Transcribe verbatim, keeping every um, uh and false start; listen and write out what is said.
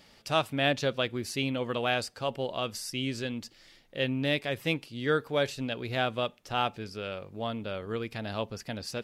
Tough matchup like we've seen over the last couple of seasons. And Nick, I think your question that we have up top is uh, one to really kind of help us kind of set